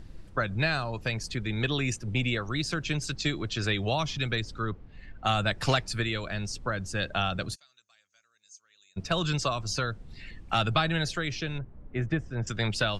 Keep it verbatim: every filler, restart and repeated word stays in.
spread now thanks to the Middle East Media Research Institute, which is a Washington-based group uh, that collects video and spreads it, uh, that was founded by a veteran Israeli intelligence officer. Uh, the Biden administration is distancing themselves